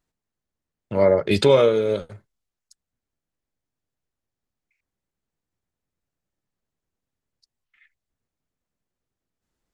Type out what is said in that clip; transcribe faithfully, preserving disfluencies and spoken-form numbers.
Voilà. Et toi, euh,